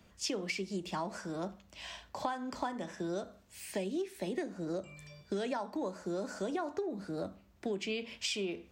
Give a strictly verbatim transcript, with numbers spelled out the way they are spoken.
就是一条河，宽宽的河，肥肥的鹅。鹅要过河，河要渡河，不知是